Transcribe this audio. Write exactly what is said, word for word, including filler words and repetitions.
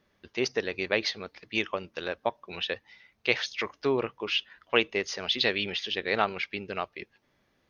teistelegi väiksematele piirkondadele pakkumuse kehv struktuur, kus kvaliteetsema siseviimistlusega enamuspindu napib.